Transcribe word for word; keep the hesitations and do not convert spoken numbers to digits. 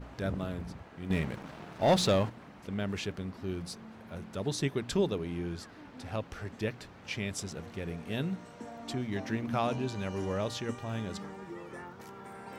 deadlines, you name it. Also, the membership includes a double secret tool that we use to help predict chances of getting in to your dream colleges and everywhere else you're applying. As